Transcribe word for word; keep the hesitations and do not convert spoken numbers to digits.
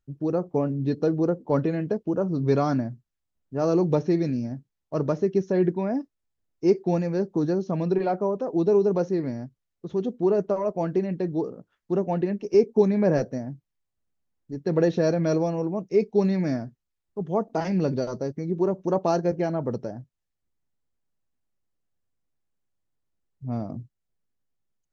पूरा कॉन- जितना भी पूरा कॉन्टिनेंट है पूरा वीरान है, ज्यादा लोग बसे भी नहीं है। और बसे किस साइड को हैं? एक कोने में, को- जैसे समुद्री इलाका होता है उधर उधर बसे हुए हैं। तो सोचो पूरा इतना बड़ा कॉन्टिनेंट है, गो- पूरा कॉन्टिनेंट के एक कोने में रहते हैं। जितने बड़े शहर है मेलबोर्न वेलबोर्न एक कोने में है। तो बहुत टाइम लग जाता है क्योंकि पूरा पूरा पार करके आना पड़ता है। हाँ।